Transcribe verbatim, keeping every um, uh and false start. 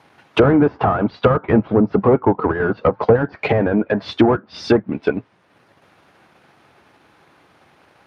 During this time, Stark influenced the political careers of Clarence Cannon and Stuart Sigmaton.